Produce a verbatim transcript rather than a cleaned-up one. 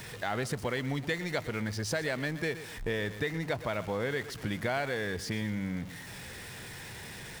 a veces por ahí muy técnicas, pero necesariamente eh, técnicas para poder explicar eh, sin...